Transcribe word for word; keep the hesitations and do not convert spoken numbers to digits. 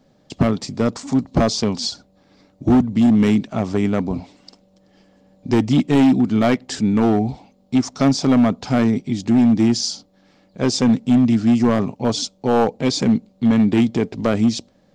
municipality that food parcels would be made available. The D A would like to know if Councillor Mathai is doing this as an individual or, or as a mandated by his